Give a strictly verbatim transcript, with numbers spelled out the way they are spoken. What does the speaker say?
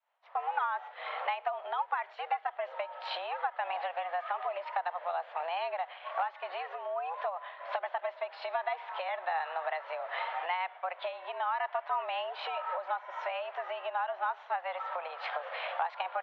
como nós, né? Então, não partir dessa perspectiva também de organização política da população negra, eu acho que diz muito sobre essa perspectiva da esquerda no Brasil, né? Porque ignora totalmente os nossos feitos e ignora os nossos fazeres políticos. Eu acho que é importante